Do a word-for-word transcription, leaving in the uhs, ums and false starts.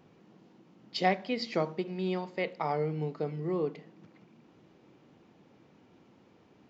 Jack is dropping me off at Arumugam Road.